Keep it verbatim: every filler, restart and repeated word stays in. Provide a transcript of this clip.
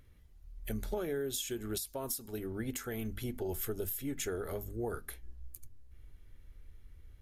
Employers should responsibly retrain people for the future of work.